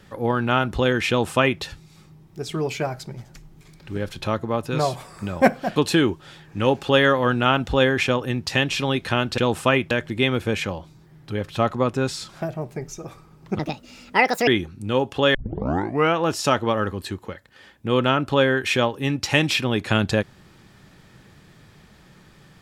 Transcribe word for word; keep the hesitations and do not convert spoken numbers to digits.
Or non-player shall fight. This rule shocks me. Do we have to talk about this? No. No. Article two. No player or non-player shall intentionally contact shall fight active game official. Do we have to talk about this? I don't think so. Okay. Article three. No player... Well, let's talk about Article two quick. No non-player shall intentionally contact...